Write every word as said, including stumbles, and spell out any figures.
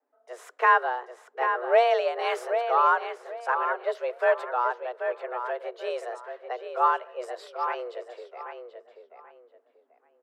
discover that really in essence God, so I'm going to just refer to God, but we can refer to Jesus, that God is a stranger to them.